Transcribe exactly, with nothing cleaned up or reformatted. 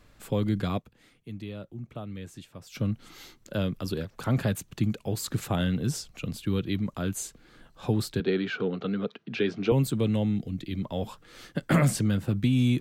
Folge gab, in der unplanmäßig fast schon, äh, also er krankheitsbedingt ausgefallen ist. Jon Stewart eben als Host der Daily Show und dann hat Jason Jones übernommen und eben auch Samantha Bee